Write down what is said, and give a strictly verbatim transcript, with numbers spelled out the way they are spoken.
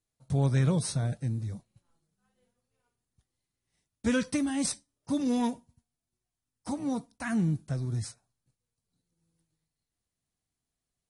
poderosa en Dios. Pero el tema es cómo, cómo tanta dureza.